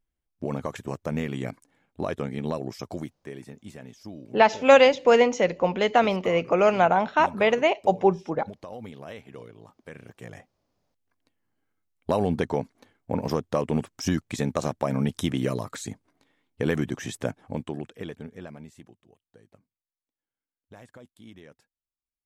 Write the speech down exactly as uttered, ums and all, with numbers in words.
Vuonna kaksituhattaneljä laitoinkin laulussa kuvitteellisen isäni suuhun. Las flores pueden ser completamente de color naranja, verde o púrpura. Mutta omilla ehdoilla, perkele. Laulun teko on osoittautunut psyykkisen tasapainoni kivijalaksi, ja levytyksistä on tullut eletyn elämäni sivutuotteita. Lähes kaikki ideat